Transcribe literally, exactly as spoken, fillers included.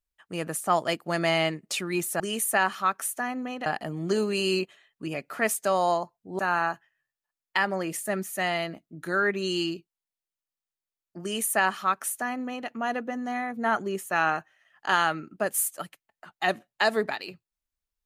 We had the Salt Lake women, Teresa, Lisa Hochstein made it, and Louie. We had Crystal, Lisa, Emily Simpson, Gertie, Lisa Hochstein made it, might have been there, not Lisa, um, but like ev- everybody.